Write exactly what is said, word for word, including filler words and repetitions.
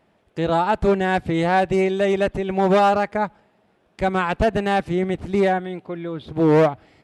قراءتنا في هذه الليلة المباركة كما اعتدنا في مثلها من كل أسبوع